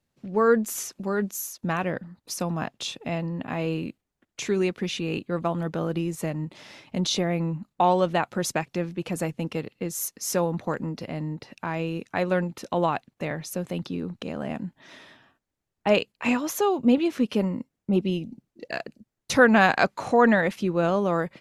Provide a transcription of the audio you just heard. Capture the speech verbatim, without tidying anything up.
words, words matter so much. And I truly appreciate your vulnerabilities and, and sharing all of that perspective, because I think it is so important. And I, I learned a lot there. So thank you, Gail-Ann. I, I also, maybe if we can maybe uh, turn a, a corner, if you will, or